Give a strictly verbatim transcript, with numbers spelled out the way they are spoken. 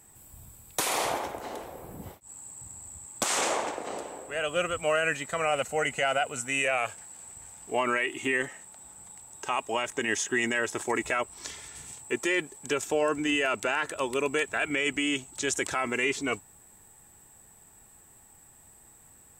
We had a little bit more energy coming out of the forty cal. That was the uh, one right here. Top left in your screen there is the forty cal. It did deform the uh, back a little bit. That may be just a combination of